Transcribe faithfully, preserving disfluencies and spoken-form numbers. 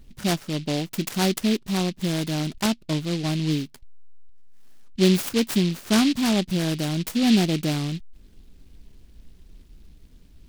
preferable to titrate paliperidone up over one week. When switching from paliperidone to amiodarone,